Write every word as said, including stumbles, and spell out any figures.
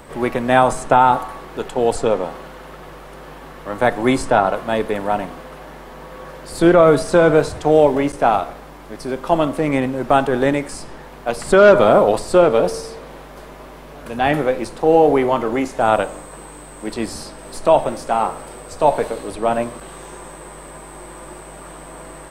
We can now start the Tor server, or in fact restart, it may have been running. Sudo service Tor restart, which is a common thing in Ubuntu Linux. A server or service, the name of it is Tor, we want to restart it, which is stop and start. Stop if it was running,